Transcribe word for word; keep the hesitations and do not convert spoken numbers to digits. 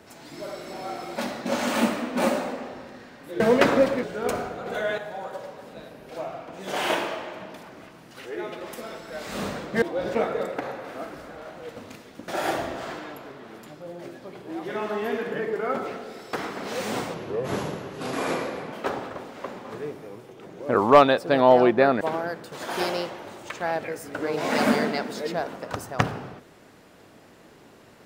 Let me pick it up. Get on the end and pick it up. Had to run that so thing all the way down there. Bart, Kenny, Travis, Randy down there, and that was Chuck that was helping.